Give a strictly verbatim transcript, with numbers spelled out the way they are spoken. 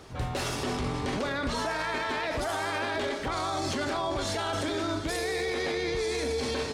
When Black Friday comes, you know it's got to be